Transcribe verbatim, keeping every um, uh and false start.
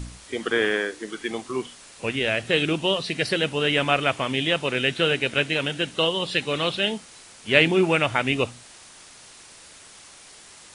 siempre, siempre tiene un plus. Oye, a este grupo sí que se le puede llamar la familia por el hecho de que prácticamente todos se conocen y hay muy buenos amigos.